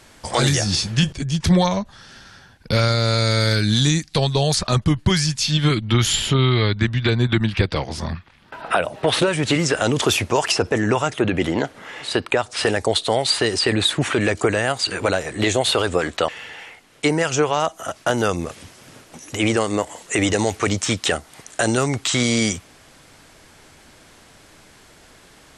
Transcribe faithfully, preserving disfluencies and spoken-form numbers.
Allez-y, dites, dites-moi euh, les tendances un peu positives de ce début d'année deux mille quatorze. Alors, pour cela, j'utilise un autre support qui s'appelle l'oracle de Béline. Cette carte, c'est l'inconstance, c'est, c'est le souffle de la colère. Voilà, les gens se révoltent. Émergera un homme, évidemment, évidemment politique, un homme qui...